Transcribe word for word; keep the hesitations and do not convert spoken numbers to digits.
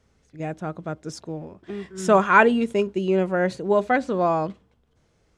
We got to talk about the school. Mm-hmm. So how do you think the university, well, first of all,